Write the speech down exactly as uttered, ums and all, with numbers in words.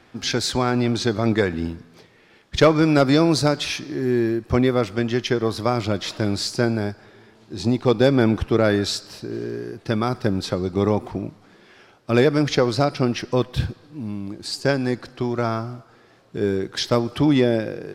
Przesłaniem z Ewangelii. Chciałbym nawiązać, ponieważ będziecie rozważać tę scenę z Nikodemem, która jest tematem całego roku, ale ja bym chciał zacząć od sceny, która kształtuje